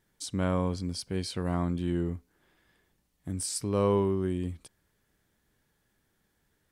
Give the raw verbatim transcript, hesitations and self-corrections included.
smells and the space around you, and slowly